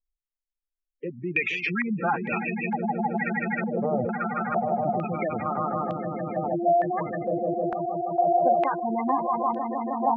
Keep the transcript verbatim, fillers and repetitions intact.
It'd be the extreme bad guys.